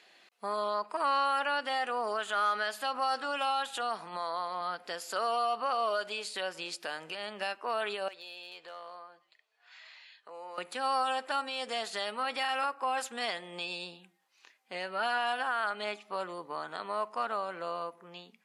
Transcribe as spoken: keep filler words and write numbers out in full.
A karra de rózsám, szabadul a sahmat, szabad is az Isten genge karjaidat. Úgy hallottam, édesem, hogy el akarsz menni, válám egy faluban nem akarol lakni.